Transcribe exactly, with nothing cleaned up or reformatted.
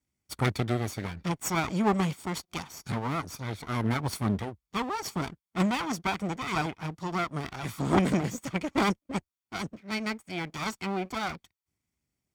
It's great to do this again. That's uh, you were my first guest. I was. I, um, that was fun, too. It was fun. And that was back in the day. I, I pulled out my iPhone and I stuck it on, on right next to your desk and we talked.